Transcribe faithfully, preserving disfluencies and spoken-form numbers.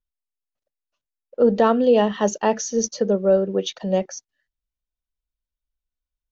Udomlya has access to the road which connects